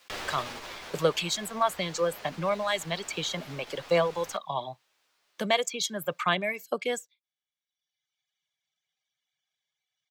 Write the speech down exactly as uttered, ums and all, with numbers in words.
com, with locations in Los Angeles that normalize meditation and make it available to all. Though meditation is the primary focus,